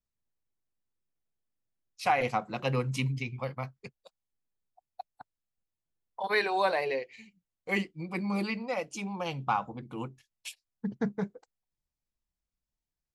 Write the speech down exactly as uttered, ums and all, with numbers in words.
ใช่ครับแล้วก็โดนจิ้มจริงบ่อยมากเขาไม่รู้อะไรเลยเฮ้ยมึงเป็นมือลิ้นเนี่ยจิ้มแม่งเปล่ากูเป็นกรูด